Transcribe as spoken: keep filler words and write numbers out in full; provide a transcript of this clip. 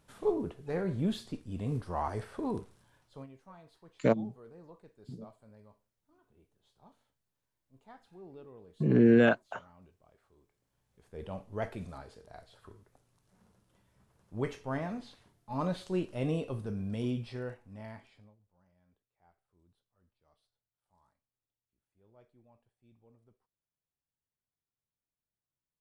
food. They're used to eating dry food. So when you try and switch them over, they look at this stuff and they go, I'm not going to eat this stuff. And cats will literally stay surrounded by food if they don't recognize it as food. Which brands? Honestly, any of the major national brand cat foods are just fine. If you feel like you want to feed one of the